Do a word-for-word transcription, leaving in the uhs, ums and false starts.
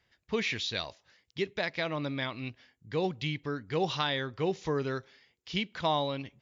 Push yourself. Get back out on the mountain. Go deeper. Go higher. Go further. Keep calling.